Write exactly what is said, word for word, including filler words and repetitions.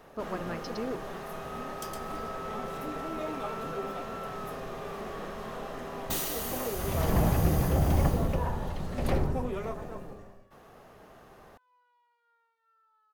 But what am I to do?